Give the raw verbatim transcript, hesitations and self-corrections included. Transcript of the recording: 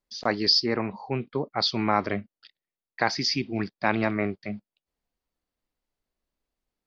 fallecieron junto a su madre, casi simultáneamente.